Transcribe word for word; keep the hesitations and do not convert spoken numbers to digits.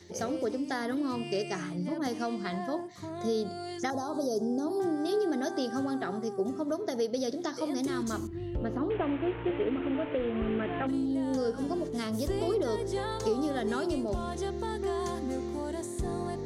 cuộc sống của chúng ta, đúng không? Kể cả hạnh phúc hay không hạnh phúc thì đâu đó bây giờ nó nếu như mà nói tiền không quan trọng thì cũng không đúng, tại vì bây giờ chúng ta không thể nào mà mà sống trong cái cái kiểu mà không có tiền, mà trong người không có một ngàn vết túi được, kiểu như là nói như một